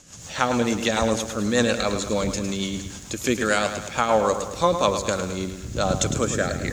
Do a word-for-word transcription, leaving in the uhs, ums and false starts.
how many gallons per minute I was going to need to figure out the power of the pump I was going to need uh, to push out here.